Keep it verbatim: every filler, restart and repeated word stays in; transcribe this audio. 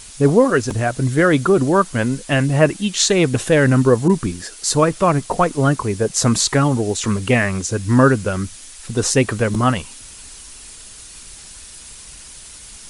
They were, as it happened, very good workmen, and had each saved a fair number of rupees, so I thought it quite likely that some scoundrels from the gangs had murdered them for the sake of their money.